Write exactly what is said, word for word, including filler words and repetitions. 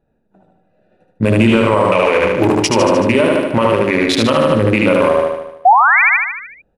Mendilerroan dagoen urtsua mendiak ematen dio izena mendilerroa.